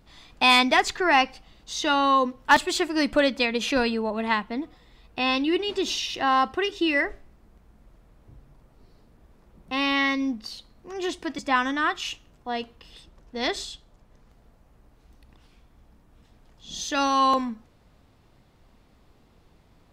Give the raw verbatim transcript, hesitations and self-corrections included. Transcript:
And that's correct. So I specifically put it there to show you what would happen. And you would need to sh uh, put it here. And just put this down a notch, like this. So